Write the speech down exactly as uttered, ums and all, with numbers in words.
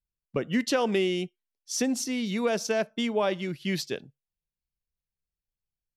But you tell me, Cincy, U S F, B Y U, Houston.